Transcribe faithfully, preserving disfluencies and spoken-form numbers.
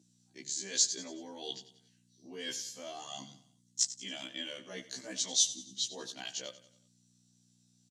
exist in a world with, um, you know, in a right conventional sports matchup.